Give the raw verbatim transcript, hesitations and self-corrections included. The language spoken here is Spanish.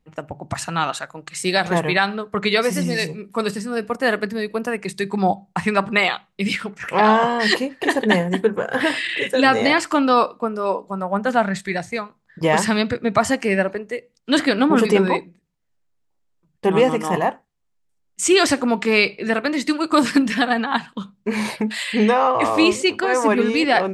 tampoco pasa nada, o sea, con que sigas Claro. respirando, porque yo a Sí, veces sí, sí, sí. me- cuando estoy haciendo deporte de repente me doy cuenta de que estoy como haciendo apnea y digo, ¿pero qué hago? Ah, ¿qué? ¿Qué es apnea? Disculpa. ¿Qué es La apnea es apnea? cuando, cuando, cuando aguantas la respiración, pues a ¿Ya? mí me me pasa que de repente, no es que no me ¿Mucho olvido tiempo? de, ¿Te no, olvidas no, de no. exhalar? Sí, o sea, como que de repente estoy muy concentrada en algo No, me físico, puede se me morir. olvida.